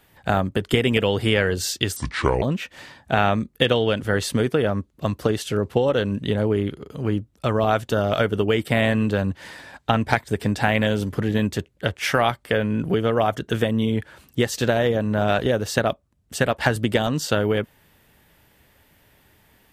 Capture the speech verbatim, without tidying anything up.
Um, but getting it all here is is the challenge. Um, it all went very smoothly. I'm I'm pleased to report, and you know we we arrived uh, over the weekend and unpacked the containers and put it into a truck, and we've arrived at the venue yesterday, and uh, yeah, the setup setup has begun. So we're